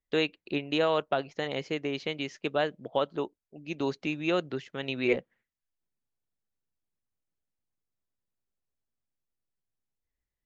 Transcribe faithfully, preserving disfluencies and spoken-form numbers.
तो एक इंडिया और पाकिस्तान ऐसे देश हैं जिसके पास बहुत लोगों की दोस्ती भी है और दुश्मनी भी है।